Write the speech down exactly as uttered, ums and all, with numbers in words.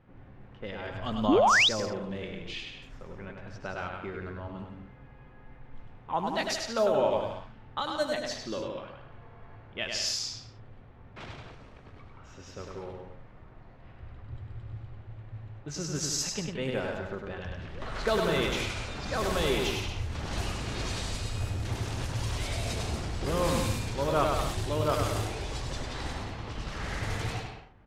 Okay, I've unlocked Skeletal Mage, so we're gonna test that out here in a moment. On the next floor! On the next floor! Yes! This is so cool. This is the second beta I've ever been in. Skeletal Mage! Skeletal Mage! Boom! Blow it up! Blow it up!